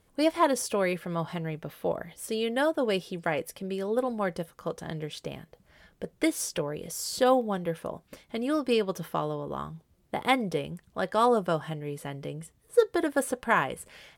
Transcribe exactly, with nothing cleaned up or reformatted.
We have had a story from O. Henry before, so you know the way he writes can be a little more difficult to understand. But this story is so wonderful, and you will be able to follow along. The ending, like all of O. Henry's endings, is a bit of a surprise,